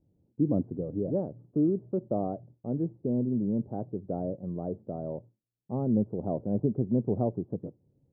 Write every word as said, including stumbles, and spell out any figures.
A few months ago, yeah. Yeah, Food for Thought, Understanding the Impact of Diet and Lifestyle on Mental Health. And I think because mental health is such a